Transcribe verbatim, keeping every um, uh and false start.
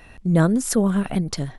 None saw her enter.